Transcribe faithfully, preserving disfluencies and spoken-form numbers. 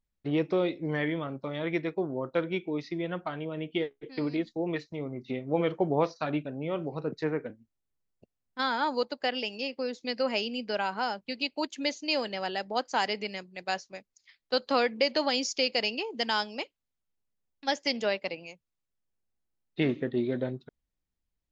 ये तो मैं भी मानता हूँ यार कि देखो वाटर की कोई सी भी है ना, पानी वानी की हम्म। एक्टिविटीज वो मिस नहीं होनी चाहिए, वो मेरे को बहुत सारी करनी है और बहुत अच्छे से करनी हाँ वो तो कर लेंगे, कोई उसमें तो है ही नहीं दोराहा, क्योंकि कुछ मिस नहीं होने वाला है, बहुत सारे दिन है अपने पास में। तो थर्ड डे तो वहीं स्टे करेंगे दनांग में, मस्त एंजॉय करेंगे। है। ठीक है ठीक है, डन।